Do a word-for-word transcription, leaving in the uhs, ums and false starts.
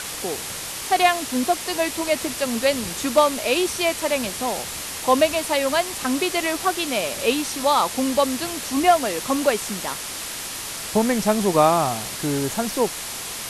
확보, 차량 분석 등을 통해 특정된 주범 A씨의 차량에서 범행에 사용한 장비들을 확인해 A씨와 공범 등 두 명을 검거했습니다. 범행 장소가 그 산속